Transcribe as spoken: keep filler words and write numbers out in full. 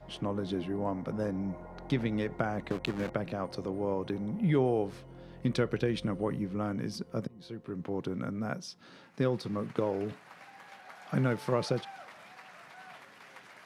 much knowledge as you want, but then giving it back or giving it back out to the world in your interpretation of what you've learned is, I think, super important, and that's the ultimate goal. I know for us,